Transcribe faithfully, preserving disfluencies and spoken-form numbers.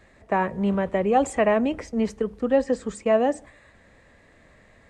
Ni materials ceràmics ni estructures associades